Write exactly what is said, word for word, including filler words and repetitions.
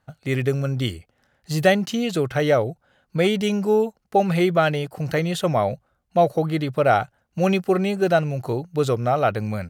लिरदोंमोन दि जिदाइनथि जौथाइआव मेइडिंगु पम्हेइबानि खुंथायनि समाव मावख'गिरिफोरा मणिपुरनि गोदान मुंखौ बोजबना लादोंमोन।